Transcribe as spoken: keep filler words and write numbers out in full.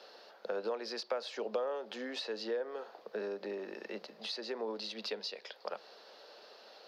euh, dans les espaces urbains du seizième, euh, des, du seizième au dix-huitième siècle. Voilà.